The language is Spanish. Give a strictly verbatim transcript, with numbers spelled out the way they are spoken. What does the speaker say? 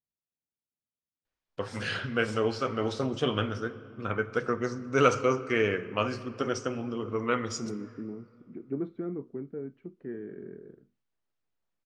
Me, me gusta, me gustan mucho los memes, ¿eh? La neta, creo que es de las cosas que más disfruto en este mundo, los memes. Buenísimos. Yo, yo me estoy dando cuenta, de hecho, que